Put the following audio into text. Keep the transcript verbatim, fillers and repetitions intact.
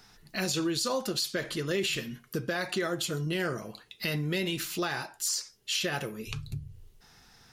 As a result of speculation, the backyards are narrow and many flats shadowy.